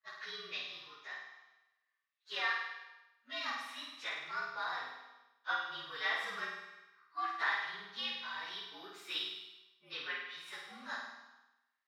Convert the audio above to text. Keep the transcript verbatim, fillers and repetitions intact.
یقین نہیں ہوتا۔ کیا میں اب سے چند ماہ بعد اپنی ملازمت اور تعلیم کے بھاری بوجھ سے نمٹ بھی سکوں گا؟